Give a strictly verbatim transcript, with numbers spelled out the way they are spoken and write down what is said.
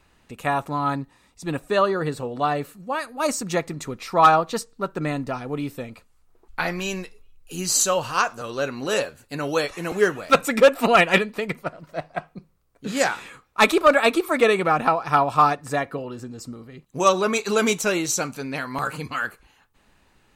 decathlon. He's been a failure his whole life. Why why subject him to a trial? Just let the man die. What do you think? I mean, he's so hot, though. Let him live in a way, in a weird way. That's a good point. I didn't think about that. Yeah. I keep under, I keep forgetting about how, how hot Zach Gold is in this movie. Well, let me let me tell you something there, Marky Mark.